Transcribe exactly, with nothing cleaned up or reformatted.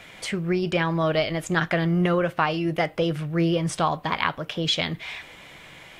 to re-download it, and it's not going to notify you that they've reinstalled that application.